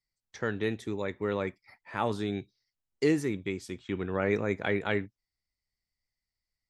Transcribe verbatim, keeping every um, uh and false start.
turned into, like where like housing is a basic human right. Like I I